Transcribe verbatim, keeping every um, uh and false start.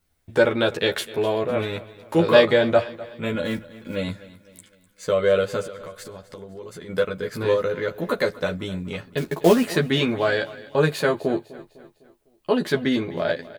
Internet Explorer, niin. Kuka? Legenda. Niin, no, in, niin. Se on vielä jossain kaksituhattaluvulla se Internet Explorer. Niin. Ja kuka käyttää Bingiä? En, oliko se Bing vai oliko se joku... Oliko se Bing vai...